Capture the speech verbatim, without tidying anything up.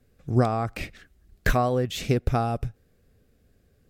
rock, college hip-hop,